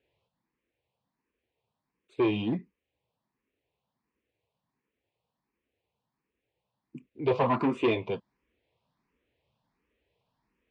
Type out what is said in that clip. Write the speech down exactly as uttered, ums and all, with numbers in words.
Sí, de forma consciente.